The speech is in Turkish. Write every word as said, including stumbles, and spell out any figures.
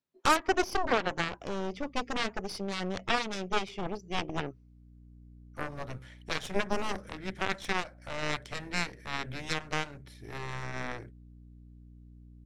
Arkadaşım bu arada. E, çok yakın arkadaşım, yani aynı evde yaşıyoruz diyebilirim. Anladım. Ya şimdi bunu bir parça e, kendi e, dünyamdan e,